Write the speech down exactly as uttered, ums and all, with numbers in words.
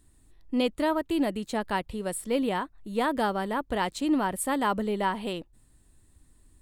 नेत्रावती नदीच्या काठी वसलेल्या या गावाला प्राचीन वारसा लाभलेला आहे.